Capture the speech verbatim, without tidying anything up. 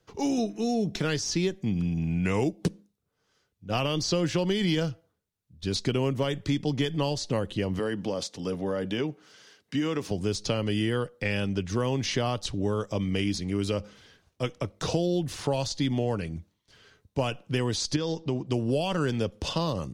Ooh, ooh, can I see it? Nope. Not on social media. Just going to invite people getting all snarky. I'm very blessed to live where I do. Beautiful this time of year, and the drone shots were amazing. It was a, a, a cold, frosty morning, but there was still the, the water in the pond